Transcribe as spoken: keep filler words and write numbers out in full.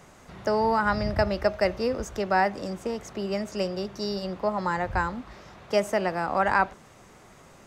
तो हम इनका मेकअप करके उसके बाद इनसे एक्सपीरियंस लेंगे कि इनको हमारा काम कैसा लगा। और आप